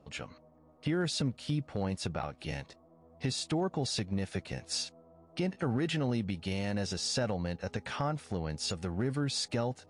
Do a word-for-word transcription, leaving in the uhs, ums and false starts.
Belgium. Here are some key points about Ghent. Historical significance. Ghent originally began as a settlement at the confluence of the rivers Scheldt